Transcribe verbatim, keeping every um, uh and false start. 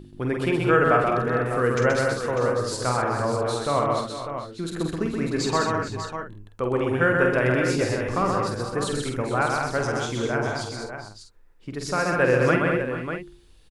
When the king heard about the demand for a dress the color of the sky and all its stars, he was completely disheartened. But when he heard that Dionysia had promised that this would be the last present she would ask, he decided that it might